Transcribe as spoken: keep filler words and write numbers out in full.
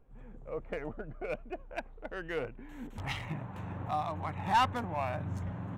Okay, we're good. We're good. uh, what happened was,